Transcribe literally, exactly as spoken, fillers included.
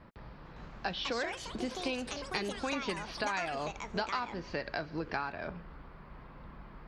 A short, distinct, and pointed style, the opposite of legato.